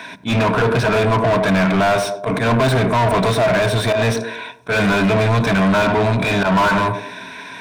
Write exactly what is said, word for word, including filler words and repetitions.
Y no creo que sea lo mismo como tenerlas, porque uno puede subir como fotos a redes sociales, pero no es lo mismo tener un álbum en la mano